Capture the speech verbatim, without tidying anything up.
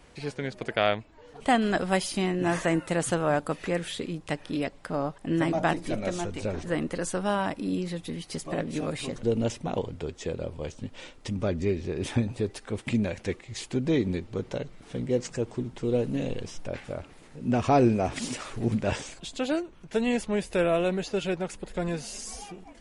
Ja się z tym nie spotykałem. Ten właśnie nas zainteresował jako pierwszy i taki jako tematyka najbardziej tematyka zainteresowała i rzeczywiście sprawdziło się. Do nas mało dociera właśnie, tym bardziej, że nie tylko w kinach takich studyjnych, bo ta węgierska kultura nie jest taka nachalna u nas. Szczerze, to nie jest mój styl, ale myślę, że jednak spotkanie z